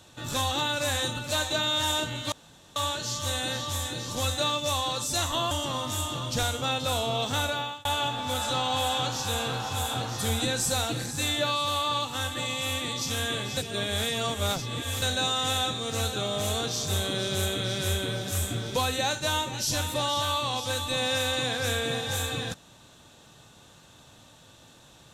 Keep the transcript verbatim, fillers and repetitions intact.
خواهرت قدم گذاشته خدا واسه هم کربلا حرم گذاشته توی سختی ها همیشه یا دلم رو داشته بایدم شفا بده